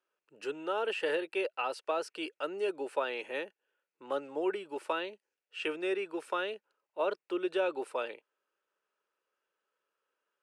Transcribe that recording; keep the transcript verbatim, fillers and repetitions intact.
जुन्नर शहर के आसपास की अन्य गुफाएँ हैं मनमोडी गुफाएँ, शिवनेरी गुफाएँ और तुलजा गुफाएँ।